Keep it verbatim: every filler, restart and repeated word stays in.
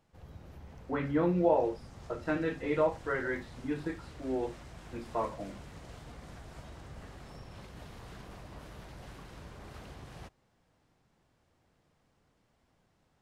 When young Walz attended Adolf Fredrik's music school in Stockholm.